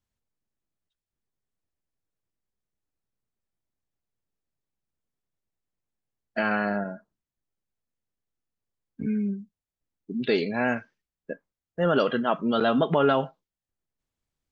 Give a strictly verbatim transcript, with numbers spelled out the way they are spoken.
À, ừ, cũng tiện ha. Nếu mà lộ trình học mà là mất bao lâu?